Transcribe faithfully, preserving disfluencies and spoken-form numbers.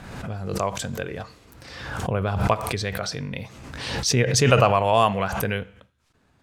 vähän tota oksentelin ja oli vähän pakki sekaisin, niin sillä tavalla on aamu lähtenyt